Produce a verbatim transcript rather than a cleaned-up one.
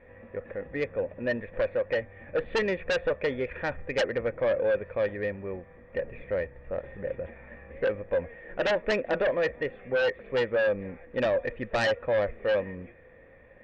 your current vehicle, and then just press OK. As soon as you press OK, you have to get rid of a car, or the car you're in will get destroyed. So that's a bit of a, a bit of a bummer. I don't think I don't know if this works with um, you know, if you buy a car from